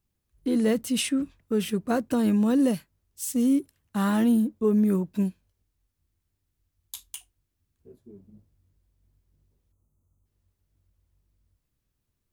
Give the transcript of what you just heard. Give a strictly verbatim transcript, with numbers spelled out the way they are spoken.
Ilẹ̀ ti ṣú, òṣùpá tan ìmọ́lẹ̀ sí ààrin omi òkun.